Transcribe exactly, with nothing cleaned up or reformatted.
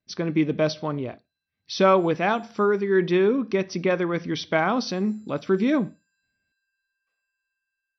It's going to be the best one yet. So without further ado, get together with your spouse and let's review.